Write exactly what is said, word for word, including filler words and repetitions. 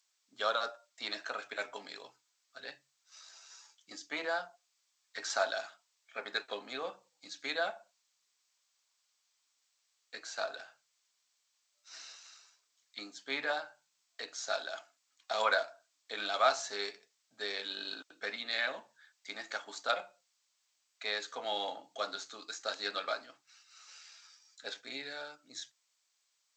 Y ahora tienes que respirar conmigo, ¿vale? Inspira, exhala. Repite conmigo. Inspira, exhala. Inspira, exhala. Ahora, en la base del perineo tienes que ajustar, que es como cuando estás yendo al baño. Respira,